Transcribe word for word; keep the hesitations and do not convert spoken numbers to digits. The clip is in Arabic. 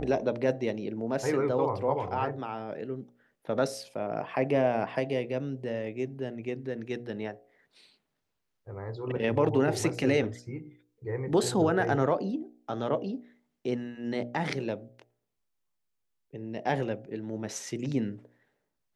لا ده بجد يعني ايوه الممثل ايوه دوت طبعا راح طبعا قعد عارف. مع ايلون. فبس فحاجة حاجة جامدة جدا جدا جدا يعني. انا عايز اقول لك آه، ان هو برضو برضه نفس ممثل الكلام. تمثيل جامد بص فاهم هو انا انا ازاي. رأيي انا رأيي ان اغلب ان اغلب الممثلين